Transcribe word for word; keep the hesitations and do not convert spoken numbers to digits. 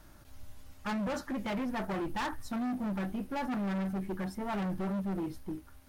Ambdós criteris de qualitat són incompatibles amb la massificació de l'entorn turístic.